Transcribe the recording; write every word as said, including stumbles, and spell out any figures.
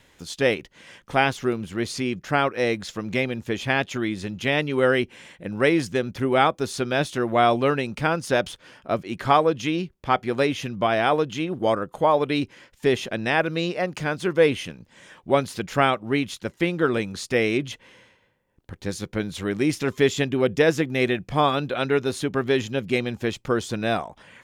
the state. Classrooms received trout eggs from Game and Fish hatcheries in January and raised them throughout the semester while learning concepts of ecology, population biology, water quality, fish anatomy, and conservation. Once the trout reached the fingerling stage, participants released their fish into a designated pond under the supervision of Game and Fish personnel.